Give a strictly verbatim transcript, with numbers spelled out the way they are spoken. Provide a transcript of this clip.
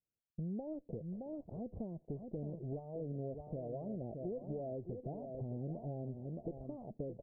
market. I practiced in Raleigh, North Carolina. It was at that time on the top of